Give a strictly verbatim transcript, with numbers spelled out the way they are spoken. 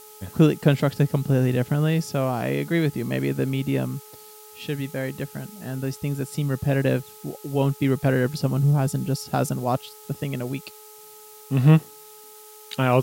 completely constructed completely differently. So I agree with you. Maybe the medium should be very different, and those things that seem repetitive w- won't be repetitive for someone who hasn't just hasn't watched the thing in a week. Mm-hmm. I